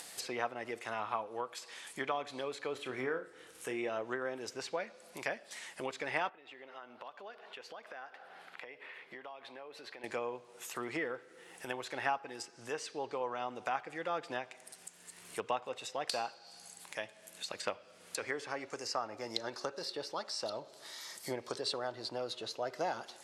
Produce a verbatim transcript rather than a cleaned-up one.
So you have an idea of kind of how it works. Your dog's nose goes through here. The uh, rear end is this way, okay? And what's going to happen is you're going to unbuckle it just like that, okay? Your dog's nose is going to go through here. And then what's going to happen is this will go around the back of your dog's neck. You'll buckle it just like that, okay? Just like so. So here's how you put this on. Again, you unclip this just like so. You're going to put this around his nose just like that.